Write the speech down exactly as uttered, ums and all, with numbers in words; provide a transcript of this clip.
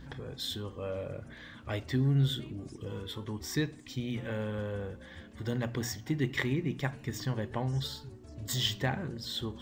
euh, sur euh, iTunes ou euh, sur d'autres sites qui euh, vous donnent la possibilité de créer des cartes questions-réponses digitales sur